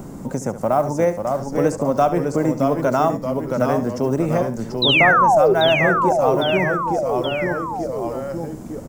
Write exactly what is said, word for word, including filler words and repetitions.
मौके से फरार हो गए। पुलिस के मुताबिक पीड़ित युवक का नाम नरेंद्र चौधरी है। पूछताछ में सामने आया है कि आरोपियों